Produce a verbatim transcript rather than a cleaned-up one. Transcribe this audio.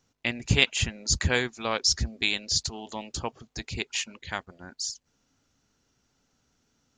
In kitchens, cove lights can be installed on top of the kitchen cabinets.